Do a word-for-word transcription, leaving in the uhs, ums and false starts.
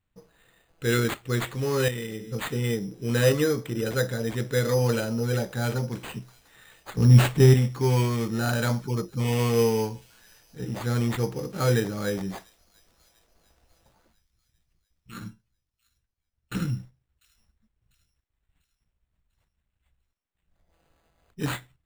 Pero después como de, no sé, un año quería sacar ese perro volando de la casa porque son histéricos, ladran por todo y son insoportables a veces. Es